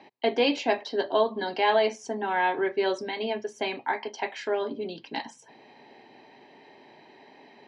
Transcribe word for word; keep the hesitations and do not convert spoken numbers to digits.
A day trip to the old Nogales, Sonora reveals many of the same architectural uniqueness.